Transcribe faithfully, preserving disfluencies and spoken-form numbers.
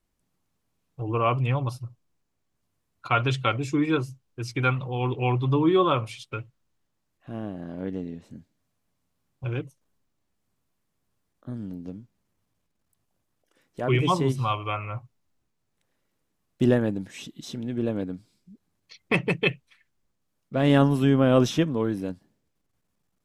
Olur abi, niye olmasın? Kardeş kardeş uyuyacağız. Eskiden or orduda uyuyorlarmış işte. Ha, öyle diyorsun. Evet. Anladım. Ya bir de Uyumaz mısın şey abi benimle? bilemedim. Ş- Şimdi bilemedim. Ben yalnız uyumaya alışığım da o yüzden.